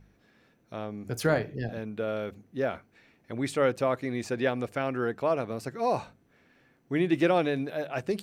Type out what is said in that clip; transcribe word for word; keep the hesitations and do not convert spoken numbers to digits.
Um, That's right. Yeah. And uh, yeah. And we started talking and he said, yeah, I'm the founder at Cloud Hub. I was like, oh, we need to get on. And I think